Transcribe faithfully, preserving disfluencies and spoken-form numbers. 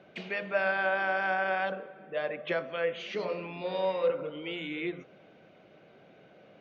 ببر در کفشون مرغ میز